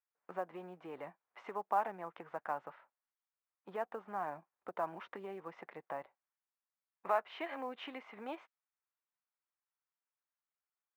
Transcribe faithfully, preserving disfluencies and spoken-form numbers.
За две недели. Всего пара мелких заказов. Я-то знаю, потому что я его секретарь. Вообще мы учились вместе.